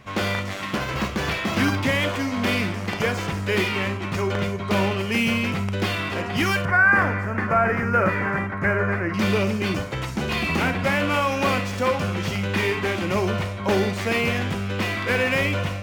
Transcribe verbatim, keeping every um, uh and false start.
You came to me yesterday and you told me you were gonna leave, that you had found somebody you love better than you love me. My grandma once told me she did, there's an old, old saying that it ain't